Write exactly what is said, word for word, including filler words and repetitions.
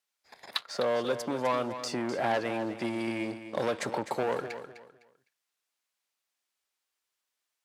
So let's move on to adding the electrical cord.